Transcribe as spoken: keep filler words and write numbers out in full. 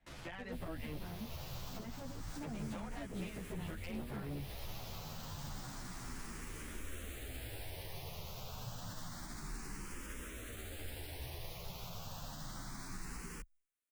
That is our anchor. If you don't have Jesus as your anchor,